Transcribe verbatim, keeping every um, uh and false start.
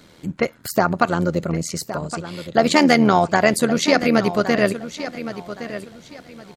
Stiamo parlando dei Promessi Sposi. La vicenda è nota. Renzo e Lucia prima di poter